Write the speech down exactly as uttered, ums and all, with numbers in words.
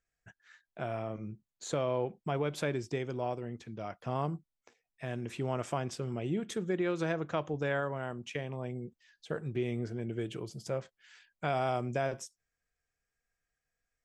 Um, so my website is david lotherington dot com. And if you want to find some of my YouTube videos, I have a couple there where I'm channeling certain beings and individuals and stuff. Um, that's